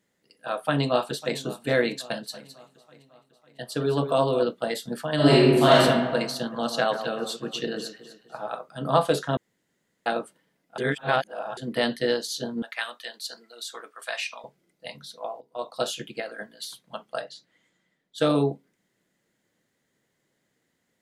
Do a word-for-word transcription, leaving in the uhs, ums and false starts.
uh, finding office space was very expensive. And so we look all over the place, and we finally find some place in Los Altos, which is uh, an office complex. Have there's got uh, and dentists and accountants and those sort of professional things all, all clustered together in this one place. So